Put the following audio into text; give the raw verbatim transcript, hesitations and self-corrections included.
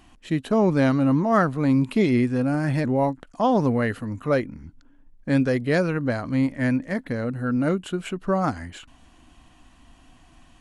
She told them in a marveling key that I had walked all the way from Clayton, and they gathered about me and echoed her notes of surprise.